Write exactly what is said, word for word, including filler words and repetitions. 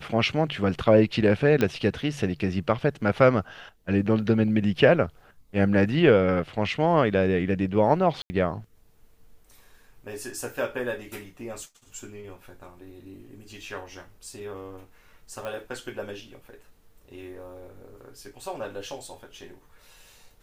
franchement, tu vois le travail qu'il a fait, la cicatrice, elle est quasi parfaite. Ma femme, elle est dans le domaine médical, et elle me l'a dit, euh, franchement, il a, il a des doigts en or, ce gars, hein. Mais ça fait appel à des qualités insoupçonnées, en fait, hein, les, les, les métiers de chirurgien. C'est, euh, ça relève presque de la magie, en fait. Et euh, c'est pour ça qu'on a de la chance, en fait, chez nous.